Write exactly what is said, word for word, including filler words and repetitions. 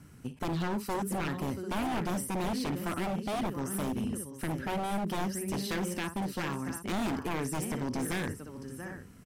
Then Whole Foods Market. They're your destination for unbeatable savings, from premium gifts to show-stopping flowers and irresistible desserts.